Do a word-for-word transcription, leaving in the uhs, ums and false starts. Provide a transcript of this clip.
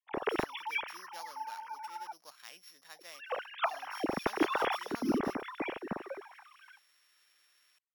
这个植物标本馆，我觉得如果孩子他在呃小小孩其实他们